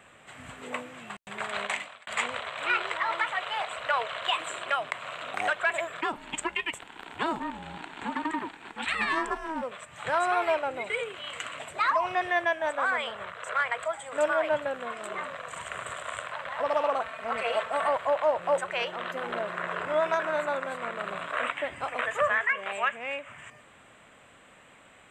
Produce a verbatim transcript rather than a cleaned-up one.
Oh, that's our chance. No, yes, no. Don't crush it. No. No. No, no, no, no. No, no, no, no, no, no, no. It's mine. I told you it's no, mine. No, no, no, no, no, no. Okay. Oh, oh, oh, oh, oh. It's okay. No, no, no, no, no, no, no, no. Uh-oh. This is not okay.